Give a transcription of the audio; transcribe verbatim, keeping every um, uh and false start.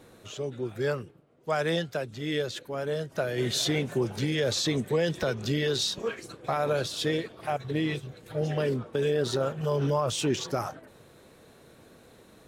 Sou governo, quarenta dias, quarenta e cinco dias, cinquenta dias para se abrir uma empresa no nosso estado.